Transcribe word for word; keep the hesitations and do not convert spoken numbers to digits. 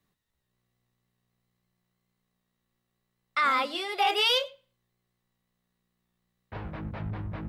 Are you ready?